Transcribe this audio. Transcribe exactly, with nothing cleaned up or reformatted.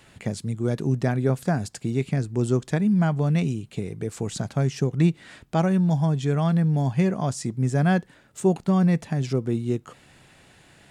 کس میگوید او دریافته است که یکی از بزرگترین موانعی که به فرصت‌های شغلی برای مهاجران ماهر آسیب میزند فقدان تجربه